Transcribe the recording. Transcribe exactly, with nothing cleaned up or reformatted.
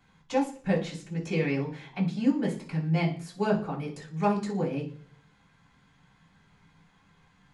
just purchased material and you must commence work on it right away.